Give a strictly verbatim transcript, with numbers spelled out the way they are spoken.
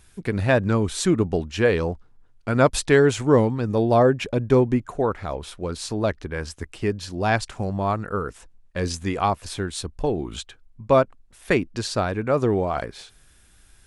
Lincoln had no suitable jail. An upstairs room in the large adobe courthouse was selected as the kid's last home on earth, as the officers supposed, but fate decided otherwise.